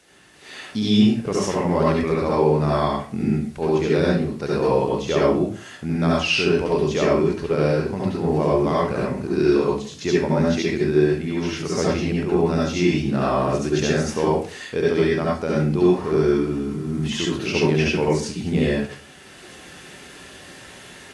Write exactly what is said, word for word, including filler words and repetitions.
I to sformułowanie polegało na podzieleniu tego oddziału na trzy pododdziały, które kontynuowały walkę, gdzie w momencie, kiedy już w zasadzie nie było nadziei na zwycięstwo, to jednak ten duch wśród żołnierzy polskich nie